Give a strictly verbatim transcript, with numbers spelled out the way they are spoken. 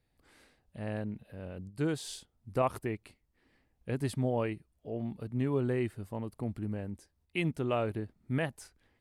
En uh, dus dacht ik, het is mooi om het nieuwe leven van het compliment in te luiden met